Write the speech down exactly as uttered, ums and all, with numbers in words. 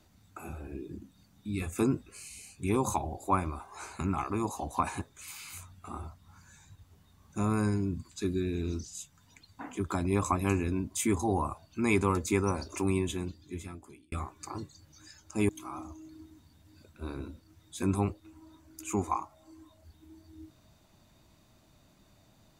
呃，也分，也有好坏嘛，哪儿都有好坏啊。咱们这个就感觉好像人去后啊，那段阶段中阴身就像鬼一样，他他有啊，嗯、呃，神通术法。